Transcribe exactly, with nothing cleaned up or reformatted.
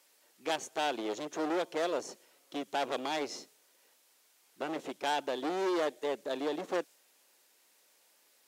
gastar ali. A gente olhou aquelas que estava mais danificada ali, ali, ali foi